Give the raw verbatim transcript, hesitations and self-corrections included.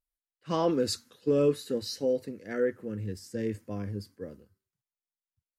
Tom is close to assaulting Eric when he is saved by his brother.